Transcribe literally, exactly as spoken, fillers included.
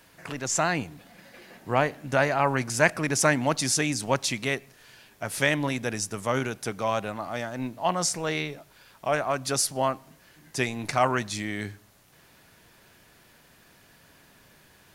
exactly the same, right? They are exactly the same. What you see is what you get. A family that is devoted to God. And, I, and honestly, I, I just want to encourage you